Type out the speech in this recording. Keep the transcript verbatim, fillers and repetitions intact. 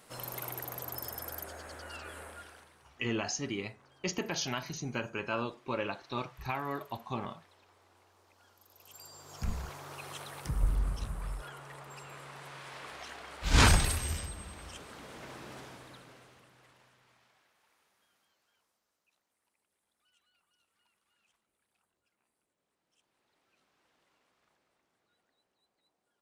En la serie, este personaje es interpretado por el actor Carroll O'Connor.